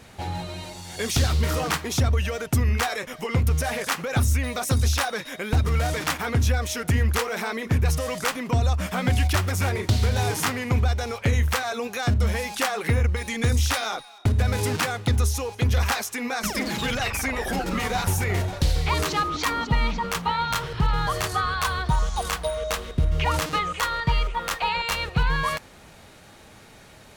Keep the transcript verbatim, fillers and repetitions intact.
امشب میخوام این شب و یادتون نره، ولوم تا ته برقصیم وسط شبه، لب و لبه همه جمع شدیم دور همیم، دستا رو بدیم بالا همه که کپ بزنیم، بلرزونین اون بدن و ایفل اون قد و هیکل غیر بدین امشب. دمتون گرم که تا صبح اینجا هستین مستین، ریلکسین و خوب میرقصین. امشب شبه با حالا کپ